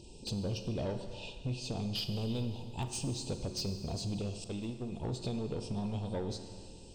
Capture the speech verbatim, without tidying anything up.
Zum Beispiel auch nicht so einen schnellen Abfluss der Patienten, also wieder Verlegung aus der Notaufnahme heraus